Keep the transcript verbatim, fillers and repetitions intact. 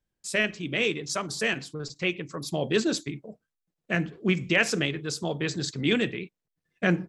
cent he made, in some sense, was taken from small business people. And we've decimated the small business community. And